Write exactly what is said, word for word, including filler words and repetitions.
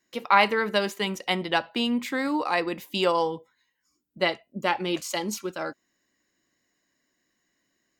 if either of those things ended up being true, I would feel that that made sense with our